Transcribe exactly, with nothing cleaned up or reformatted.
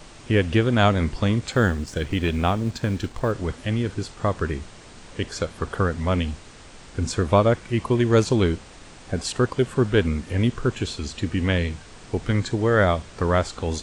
He had given out in plain terms that he did not intend to part with any of his property, except for current money, and Servadac, equally resolute, had strictly forbidden any purchases to be made, hoping to wear out the rascal's